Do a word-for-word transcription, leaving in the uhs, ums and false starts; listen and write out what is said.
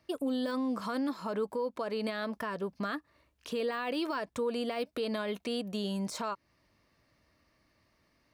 उल्लङ्घनहरूको परिणामका रूपमा खेलाडी वा टोलीलाई पेनल्टी दिइन्छ।